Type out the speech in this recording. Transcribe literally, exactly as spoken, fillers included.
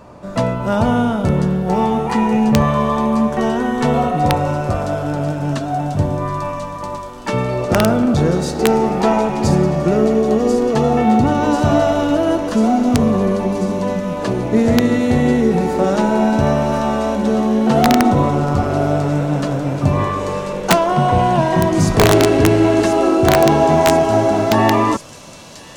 I'm walking on cloud nine. I'm just about to blow my cool if I don't mind. I'm speechless.